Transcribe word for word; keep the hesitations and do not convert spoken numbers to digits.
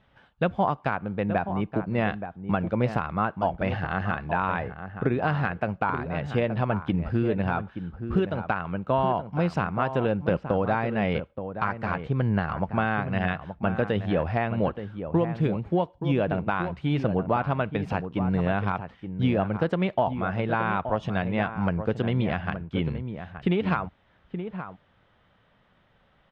แล้วพออากาศมันเป็นแบบนี้ปุ๊บเนี่ยมันก็ไม่สามารถออกไปหาอาหารได้หรืออาหารต่างๆเนี่ยเช่นถ้ามันกินพืชนะครับพืชต่างๆมันก็ไม่สามารถเจริญเติบโตได้ในอากาศที่มันหนาวมากๆนะฮะมันก็จะเหี่ยวแห้งหมดรวมถึงพวกเหยื่อต่างๆที่สมมติว่าถ้ามันเป็นสัตว์กินเนื้อครับเหยื่อมันก็จะไม่ออกมาให้ล่าเพราะฉะนั้นเนี่ยมันก็จะไม่มีอาหารกินทีนี้ถามทีนี้ถาม